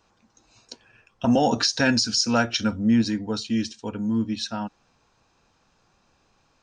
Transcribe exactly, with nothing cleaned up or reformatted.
A more extensive selection of music was used for the movie soundtrack.